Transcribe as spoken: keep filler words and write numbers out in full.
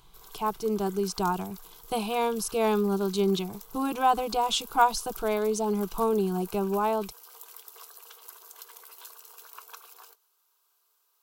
Captain Dudley's daughter, the harum-scarum little ginger, who would rather dash across the prairies on her pony like a wild